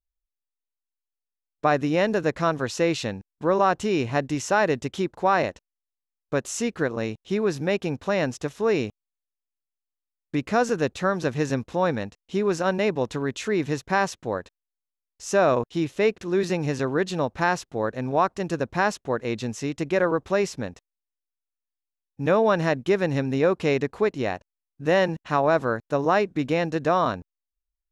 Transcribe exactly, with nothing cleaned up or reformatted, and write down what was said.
By the end of the conversation, Brulati had decided to keep quiet. But secretly, he was making plans to flee. Because of the terms of his employment, he was unable to retrieve his passport. So, he faked losing his original passport and walked into the passport agency to get a replacement. No one had given him the okay to quit yet. Then, however, the light began to dawn.